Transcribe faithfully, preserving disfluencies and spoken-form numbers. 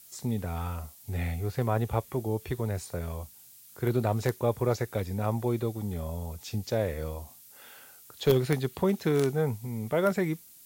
습니다. 네, 요새 많이 바쁘고 피곤했어요. 그래도 남색과 보라색까지는 안 보이더군요. 진짜예요. 그쵸, 여기서 이제 포인트는 음, 빨간색이